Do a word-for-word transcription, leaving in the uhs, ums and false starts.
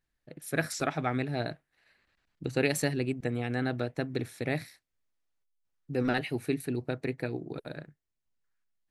الفراخ الصراحة بعملها بطريقة سهلة جدا. يعني أنا بتبل الفراخ بملح وفلفل وبابريكا و...